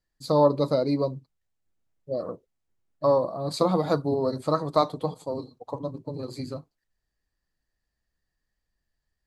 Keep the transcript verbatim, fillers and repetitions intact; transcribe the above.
صور ده تقريبا. اه انا الصراحة بحبه، الفراخ بتاعته تحفة والمكرونة بتكون لذيذة.